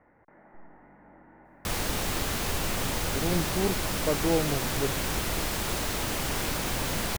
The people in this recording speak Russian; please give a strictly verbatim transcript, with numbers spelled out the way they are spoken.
Рум-тур по дому.